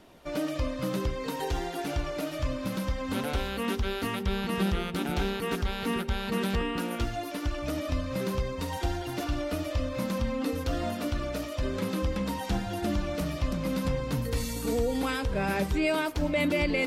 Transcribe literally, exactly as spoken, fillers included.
Umwakazi wa kubembeleza